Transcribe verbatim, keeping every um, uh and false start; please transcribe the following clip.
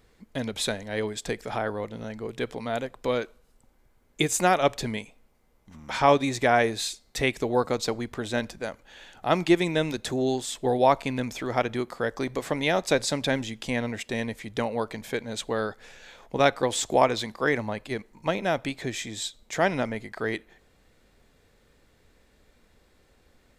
end up saying. I always take the high road and then go diplomatic, but it's not up to me mm. how these guys take the workouts that we present to them. I'm giving them the tools. We're walking them through how to do it correctly. But from the outside, sometimes you can't understand if you don't work in fitness where, well, that girl's squat isn't great. I'm like, it might not be because she's trying to not make it great.